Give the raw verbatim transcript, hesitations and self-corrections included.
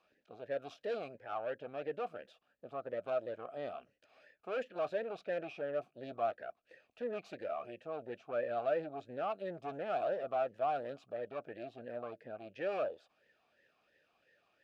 Does it have the staying power to make a difference? We'll talk about that later on. First, Los Angeles County Sheriff Lee Baca. Two weeks ago, he told Whichway L A he was not in denial about violence by deputies in L A County jails.